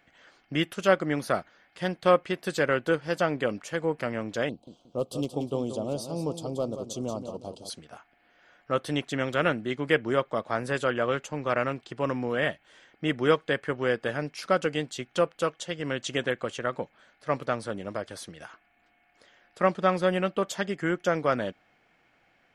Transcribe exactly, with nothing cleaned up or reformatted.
미 투자금융사 켄터 피트제럴드 회장 겸 최고 경영자인 러트닉 공동의장을 상무장관으로 지명한다고 밝혔습니다. 러트닉 지명자는 미국의 무역과 관세 전략을 총괄하는 기본 업무 외에 미 무역대표부에 대한 추가적인 직접적 책임을 지게 될 것이라고 트럼프 당선인은 밝혔습니다. 트럼프 당선인은 또 차기 교육장관의